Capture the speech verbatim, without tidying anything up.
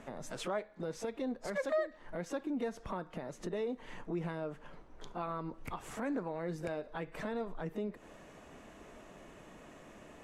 That's right. The second, our second, our second guest podcast today. We have um, a friend of ours that I kind of, I think.